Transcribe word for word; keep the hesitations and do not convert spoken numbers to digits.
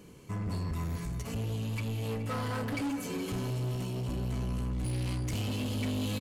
Ты погляди, ты